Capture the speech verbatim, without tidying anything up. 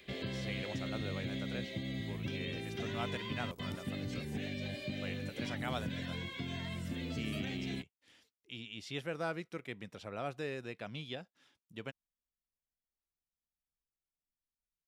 seguiremos hablando de Bayonetta tres, porque esto no ha terminado con el lanzamiento. Bayonetta tres acaba de empezar. Y, y, y sí es verdad, Víctor, que mientras hablabas de, de Camilla, yo pensaba